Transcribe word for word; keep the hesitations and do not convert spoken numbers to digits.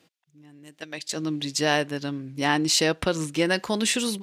Ya ne demek canım, rica ederim. Yani şey yaparız, gene konuşuruz